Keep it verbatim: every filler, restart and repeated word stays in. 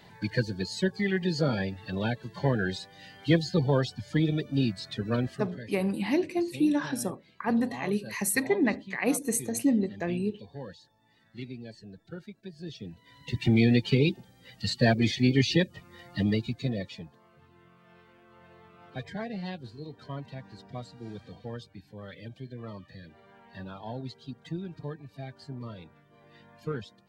because of its circular design and lack of corners, gives the horse the freedom it needs to run from طب pressure. يعني هل كان في لحظة عدت عليك حسيت إنك عايز تستسلم للتغيير؟ leaving us in the perfect position to communicate, establish leadership, and make a connection. I try to have as little contact as possible with the horse before I enter the round pen, and I always keep two important facts in mind. First,